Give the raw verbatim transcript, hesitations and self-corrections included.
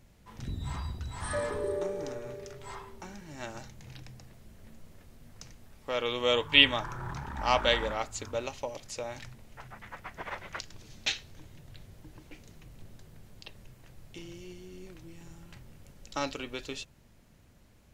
Ah. Qua ero dove ero prima. Ah beh, grazie, bella forza, eh. Altro ripeto.